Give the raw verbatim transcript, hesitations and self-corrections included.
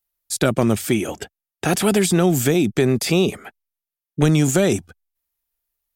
Step on the field. That's why there's no vape in team. When you vape,